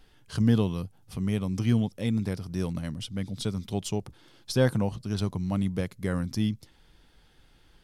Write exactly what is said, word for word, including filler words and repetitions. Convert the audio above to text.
gemiddelde van meer dan driehonderdeenendertig deelnemers. Daar ben ik ontzettend trots op. Sterker nog, er is ook een money back guarantee.